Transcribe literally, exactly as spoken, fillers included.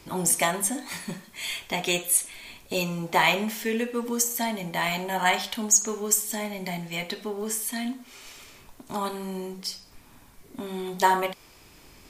ums Ganze. Da geht es in dein Füllebewusstsein, in dein Reichtumsbewusstsein, in dein Wertebewusstsein. Und mh, damit